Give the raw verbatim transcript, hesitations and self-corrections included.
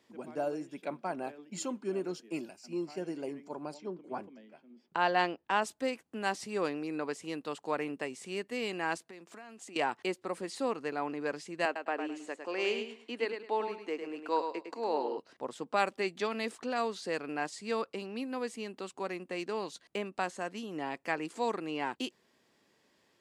igualdades de campana y son pioneros en la ciencia de la información cuántica. Alain Aspect nació en mil novecientos cuarenta y siete en Aspen, Francia. Es profesor de la Universidad Paris-Saclay y del Politécnico École. Por su parte, John F. Clauser nació en mil novecientos cuarenta y dos en Pasadena, California, y